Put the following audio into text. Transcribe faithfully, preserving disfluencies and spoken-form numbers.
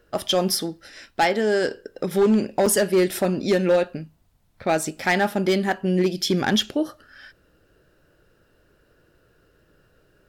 auf Jon zu. Beide wurden auserwählt von ihren Leuten, quasi. Keiner von denen hat einen legitimen Anspruch.